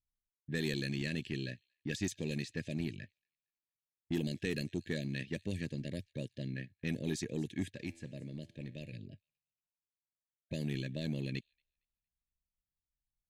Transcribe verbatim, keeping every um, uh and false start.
veljelleni Jänikille ja siskolleni Stefanille. Ilman teidän tukeanne ja pohjatonta rakkauttanne en olisi ollut yhtä itsevarma matkani varrella. Kauniille vaimolleni